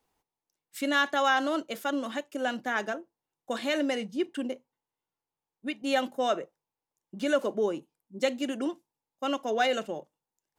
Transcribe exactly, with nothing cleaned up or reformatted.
fina tawa noon e fannu hakkilantagal ko helmere jiptunde widdiyankoɓe gila ko ɓooyi jaggidu ɗum hono ko wayloto